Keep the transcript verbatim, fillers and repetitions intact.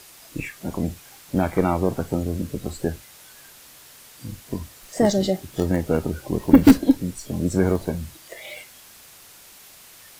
když jako nějaký názor, tak samozřejmě to prostě to, se řeže. To z něj to je trošku jako víc, víc, víc vyhrocený.